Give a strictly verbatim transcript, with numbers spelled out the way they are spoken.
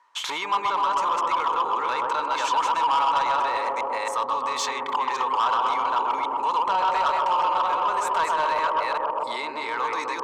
ಶ್ರೀಮಂತ ಮಧ್ಯವರ್ತಿಗಳು ರೈತರನ್ನ ಶೋಷಣೆ ಮಾಡ್ತಾ ಇದ್ದಾರೆ. ಸದುದ್ದೇಶ ಇಟ್ಕೊಂಡಿರೋ ಭಾರತೀಯ ಗೊತ್ತಾಗದೆ ಅವರನ್ನ ಬೆಂಬಲಿಸ್ತಾ ಇದ್ದಾರೆ. ಏನ್ ಹೇಳೋದು ಇದು?